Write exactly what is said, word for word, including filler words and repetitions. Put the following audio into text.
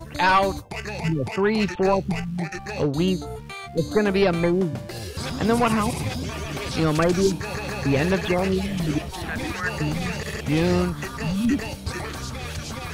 out you know, three, four times a week. It's gonna be amazing. And then what happens? You know, maybe the end of January, June.